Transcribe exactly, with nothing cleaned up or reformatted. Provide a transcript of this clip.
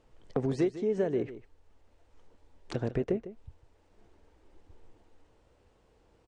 Vous étiez allé. Répétez.